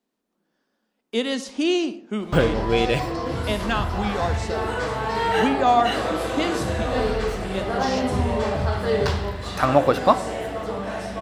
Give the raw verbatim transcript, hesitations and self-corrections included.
It is He who made us, and not we ourselves. We are His people in the land. 닭 먹고 싶어?